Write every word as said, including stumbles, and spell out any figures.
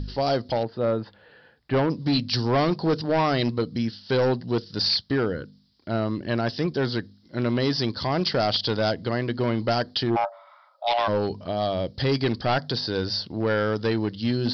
five, Paul says, don't be drunk with wine, but be filled with the Spirit. Um, and I think there's a, an amazing contrast to that, going to going back to you know, uh, pagan practices where they would use